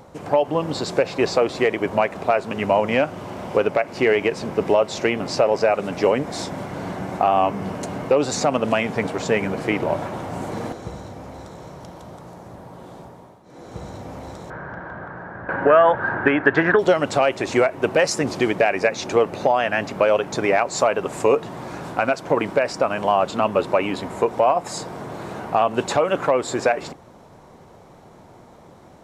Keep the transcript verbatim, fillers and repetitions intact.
Problems, especially associated with mycoplasma pneumonia, where the bacteria gets into the bloodstream and settles out in the joints. Um, those are some of the main things we're seeing in the feedlot. Well, the, the digital dermatitis, you, the best thing to do with that is actually to apply an antibiotic to the outside of the foot, and that's probably best done in large numbers by using foot baths. Um, the toner necrosis actually